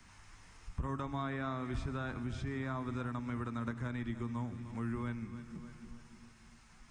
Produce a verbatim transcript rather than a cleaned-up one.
പ്രൗഢമായ വിശദ വിഷയാവതരണം ഇവിടെ നടക്കാനിരിക്കുന്നു. മുഴുവൻ